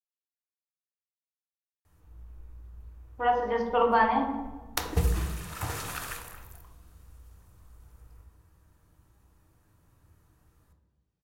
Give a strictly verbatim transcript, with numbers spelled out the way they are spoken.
थोड़ा सजेस्ट करो गाने।